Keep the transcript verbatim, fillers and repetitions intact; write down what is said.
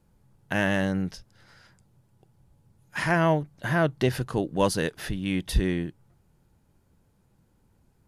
And how how difficult was it for you to